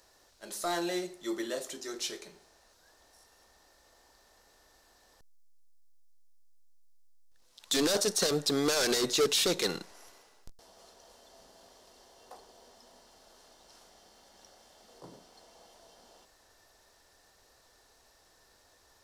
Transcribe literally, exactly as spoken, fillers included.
And finally, you'll be left with your chicken. Do not attempt to marinate your chicken.